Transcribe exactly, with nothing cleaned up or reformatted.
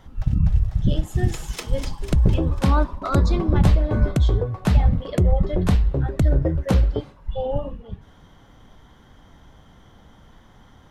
Cases which involve urgent medical attention can be aborted until the twenty-four weeks.